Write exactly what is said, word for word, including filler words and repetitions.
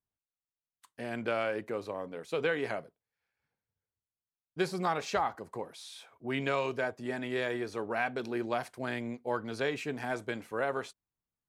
And uh, it goes on there. So there you have it. This is not a shock, of course. We know that the N E A is a rabidly left-wing organization, has been forever.